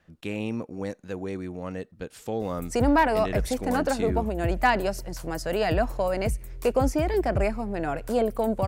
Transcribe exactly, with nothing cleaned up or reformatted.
game went the way we wanted, but Fulham. Sin embargo, existen otros grupos minoritarios, en su mayoría los jóvenes, que consideran que el riesgo es menor y el comportamiento